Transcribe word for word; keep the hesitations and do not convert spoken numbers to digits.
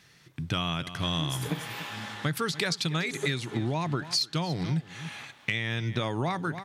dot com. My first guest tonight is Robert Stone. And uh, Robert